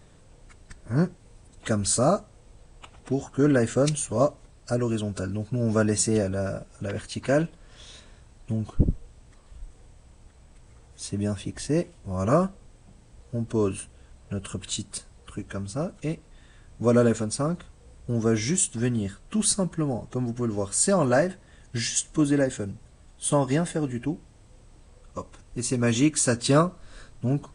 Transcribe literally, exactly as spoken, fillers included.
Hein, comme ça, pour que l'iPhone soit à l'horizontale. Donc nous on va laisser à la, à la verticale. Donc c'est bien fixé. Voilà. On pose notre petit truc comme ça. Et voilà l'iPhone cinq. On va juste venir tout simplement, comme vous pouvez le voir, c'est en live, juste poser l'iPhone. Sans rien faire du tout. Hop. Et c'est magique, ça tient. Donc